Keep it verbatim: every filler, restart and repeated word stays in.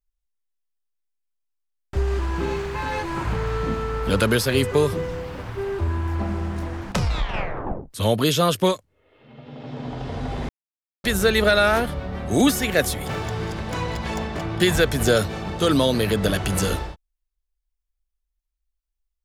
L'autobus arrive pas. Son prix change pas. Pizza livre à l'heure ou c'est gratuit. Pizza Pizza. Tout le monde mérite de la pizza.